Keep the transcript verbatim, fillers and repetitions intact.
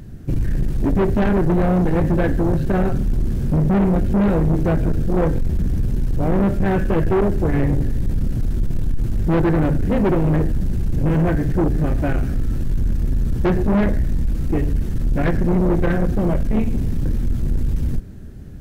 If it's down or beyond the edge of that doorstop, you pretty much know you've got your fork far enough past that door frame where they're going to pivot on it and then have your tool pop out. This point gets nice and evenly balanced on my feet.